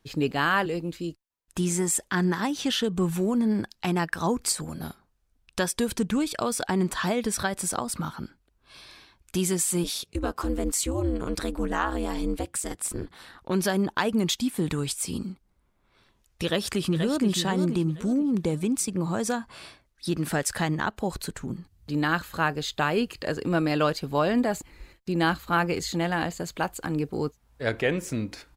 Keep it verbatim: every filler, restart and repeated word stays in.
Ich bin egal irgendwie. Dieses anarchische Bewohnen einer Grauzone, das dürfte durchaus einen Teil des Reizes ausmachen. Dieses sich über Konventionen und Regularien hinwegsetzen und seinen eigenen Stiefel durchziehen. Die rechtlichen Hürden scheinen dem Boom der winzigen Häuser jedenfalls keinen Abbruch zu tun. Die Nachfrage steigt, also immer mehr Leute wollen das. Die Nachfrage ist schneller als das Platzangebot. Ergänzend